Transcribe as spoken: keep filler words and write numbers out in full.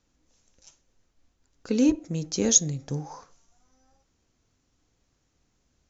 клип мятежный дух